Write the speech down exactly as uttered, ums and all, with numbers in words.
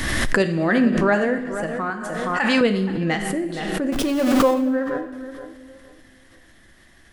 Good morning, brother, said Hans. Have you any message for the king of the Golden River?